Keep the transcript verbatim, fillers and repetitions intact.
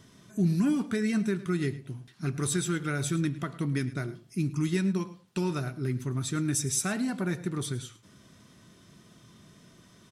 un nuevo expediente del proyecto al proceso de declaración de impacto ambiental, incluyendo toda la información necesaria para este proceso.